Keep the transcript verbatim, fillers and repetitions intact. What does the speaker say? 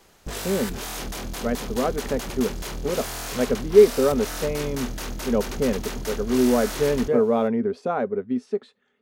pins, right? So the rods are connected to a split-up. Like a V eight, they're on the same, you know, pin. If it's like a really wide pin, you put yeah. a rod on either side, but a V six,